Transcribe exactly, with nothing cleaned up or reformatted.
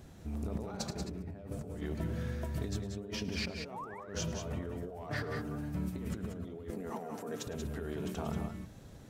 Now the last tip we have for you is in relation to shutting off the water supply to your washer if you're going to be away from your home for an extended period of time.